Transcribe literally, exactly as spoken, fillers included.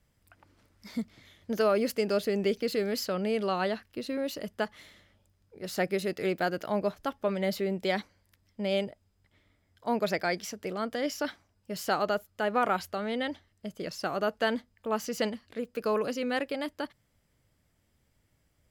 No tuo justiin tuo syntikysymys, se on niin laaja kysymys, että jos sä kysyt ylipäätään, että onko tappaminen syntiä, niin onko se kaikissa tilanteissa? Jos sä otat, tai varastaminen, että jos sä otat tämän klassisen rippikouluesimerkin, että